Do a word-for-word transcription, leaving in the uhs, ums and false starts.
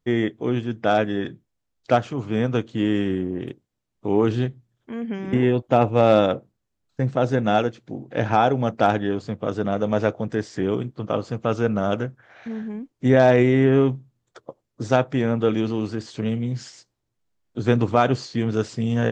E hoje de tarde está chovendo aqui hoje e Uhum. eu estava sem fazer nada, tipo, é raro uma tarde eu sem fazer nada, mas aconteceu, então estava sem fazer nada. Uhum. E aí eu zapeando ali os, os streamings, vendo vários filmes assim,